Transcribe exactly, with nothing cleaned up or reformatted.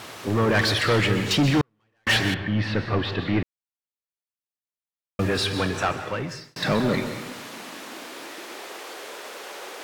Remote Access Trojan, TeamViewer might actually be supposed to be this when it's out of place? Totally.